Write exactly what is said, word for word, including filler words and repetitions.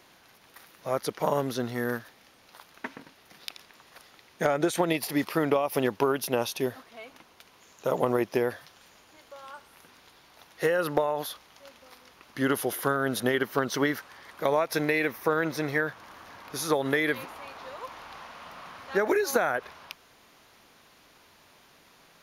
Lots of palms in here. Yeah, and this one needs to be pruned off on your bird's nest here. Okay. That one right there. Hey, boss. Has balls. Hey, balls. Beautiful ferns, native ferns. So we've got lots of native ferns in here. This is all native. Yeah, what is that?